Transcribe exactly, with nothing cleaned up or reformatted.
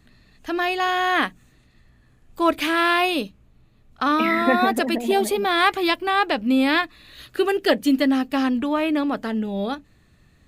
ทำไมล่ะโกรธใครอ๋อ จะไปเที่ยวใช่ไหมพยักหน้าแบบเนี้ยคือมันเกิดจินตนาการด้วยเนอะหมอตาโน